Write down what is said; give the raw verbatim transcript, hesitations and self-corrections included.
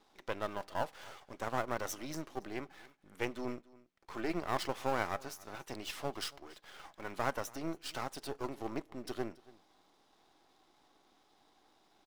Bändern noch drauf. Und da war immer das Riesenproblem, wenn du einen Kollegen Arschloch vorher hattest, dann hat der nicht vorgespult. Und dann war das Ding, startete irgendwo mittendrin.